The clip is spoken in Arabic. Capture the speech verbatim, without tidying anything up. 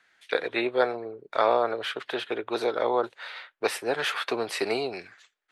تقريبًا آه، أنا ما شُفتش غير الجزء الأول، بس ده أنا شُفته من سنين.